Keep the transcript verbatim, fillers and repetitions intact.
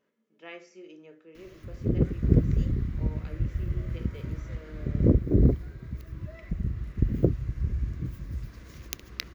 drives you in your career because you life it easy, or are you feeling that there is a